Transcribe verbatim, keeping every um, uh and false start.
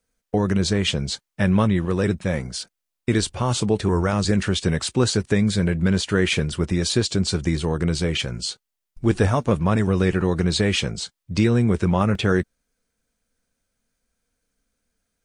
organizations, and money-related things. It is possible to arouse interest in explicit things and administrations with the assistance of these organizations. With the help of money-related organizations, dealing with the monetary